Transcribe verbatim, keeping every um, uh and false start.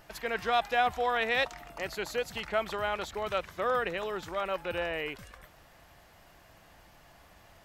It's going to drop down for a hit, and Sositsky comes around to score the third Hillers run of the day.